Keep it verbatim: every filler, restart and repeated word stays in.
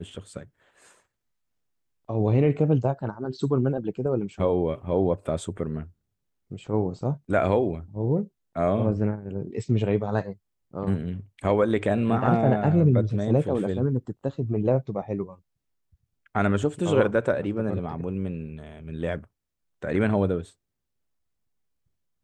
الشخصيه. هو هنري كافيل ده كان عمل سوبرمان قبل كده ولا مش هو؟ هو هو بتاع سوبرمان. مش هو صح؟ لا هو. هو. اه اه. زي انا الاسم مش غريب عليا. اه. م- م. هو اللي كان انت مع عارف انا اغلب باتمان المسلسلات في او الافلام الفيلم. اللي بتتاخد من لعبه بتبقى حلوه. انا ما شفتش غير اه ده انا تقريبا اللي افتكرت كده. معمول من من لعبه. تقريبا هو ده بس.